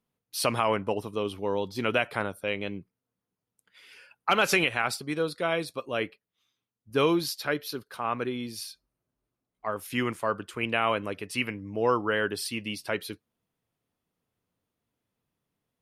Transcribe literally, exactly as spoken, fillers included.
somehow in both of those worlds, you know, that kind of thing. And I'm not saying it has to be those guys, but like those types of comedies are few and far between now. And like, it's even more rare to see these types of